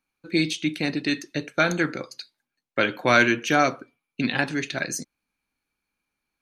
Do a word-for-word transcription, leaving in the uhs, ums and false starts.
a PhD candidate at Vanderbilt, but acquired a job in advertising.